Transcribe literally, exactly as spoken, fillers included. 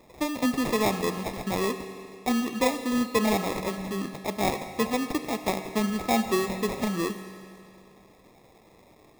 Come and surrender, Missus May, and don't lose the manner of the attack. The hunted attack when you fancy it with Henry.